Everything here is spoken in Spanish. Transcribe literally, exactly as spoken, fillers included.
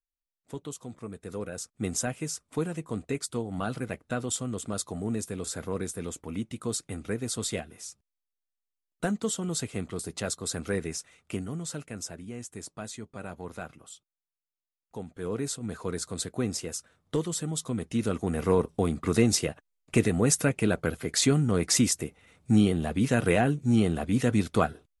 Fotos comprometedoras, mensajes fuera de contexto o mal redactados son los más comunes de los errores de los políticos en redes sociales. Tantos son los ejemplos de chascos en redes que no nos alcanzaría este espacio para abordarlos. Con peores o mejores consecuencias, todos hemos cometido algún error o imprudencia que demuestra que la perfección no existe, ni en la vida real ni en la vida virtual.